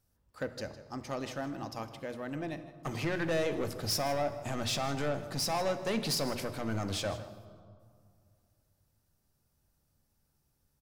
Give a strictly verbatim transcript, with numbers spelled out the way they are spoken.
Crypto. I'm Charlie Shrem, and I'll talk to you guys right in a minute. I'm here today with Kosala Hemachandra. Kosala, thank you so much for coming on the show.